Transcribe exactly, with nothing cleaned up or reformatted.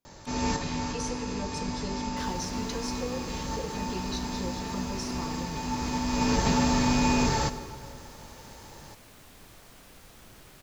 Isse gehört zum Kirchenkreisgütersdom der Evangelischen Kirche von Westfalen.